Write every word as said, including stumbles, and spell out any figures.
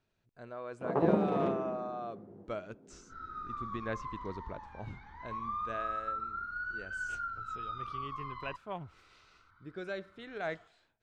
And I was like, yeah, but it would be nice if it was a platform. And then, yes. And so you're making it in the platform? Because I feel like